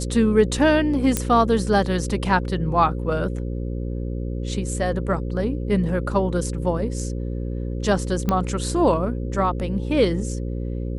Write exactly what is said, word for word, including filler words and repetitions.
to return his father's letters to Captain Warkworth," she said abruptly in her coldest voice, just as Montresor, dropping his,